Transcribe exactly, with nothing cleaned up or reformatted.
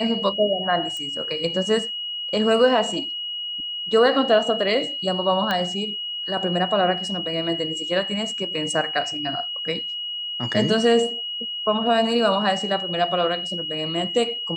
Es un poco de análisis, ¿ok? Entonces, el juego es así. Yo voy a contar hasta tres y ambos vamos a decir la primera palabra que se nos pegue en mente. Ni siquiera tienes que pensar casi nada, ¿ok? Ok. Entonces, vamos a venir y vamos a decir la primera palabra que se nos pegue en mente